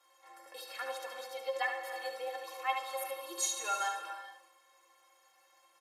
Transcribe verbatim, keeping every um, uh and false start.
Ich kann mich doch nicht in Gedanken verlieren, während ich feindliches Gebiet stürme.